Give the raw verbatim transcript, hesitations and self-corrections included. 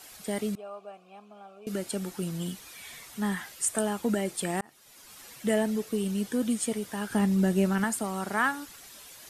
cari jawabannya melalui baca buku ini. Nah, setelah aku baca, dalam buku ini tuh diceritakan bagaimana seorang